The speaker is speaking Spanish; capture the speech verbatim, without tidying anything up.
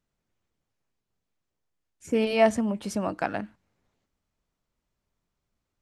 Sí, hace muchísimo calor.